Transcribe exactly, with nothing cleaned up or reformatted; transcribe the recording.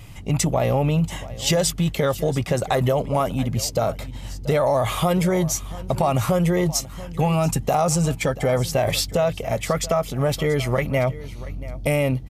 into Wyoming, just be careful, because I don't want you to be stuck. There are hundreds upon hundreds, going on to thousands of truck drivers that are stuck at truck stops and rest areas right now. And